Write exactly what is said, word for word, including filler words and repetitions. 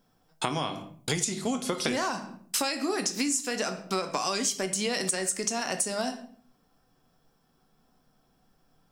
Hammer. Richtig gut, wirklich. Ja, voll gut. Wie ist es bei, bei, bei euch, bei dir in Salzgitter? Erzähl mal.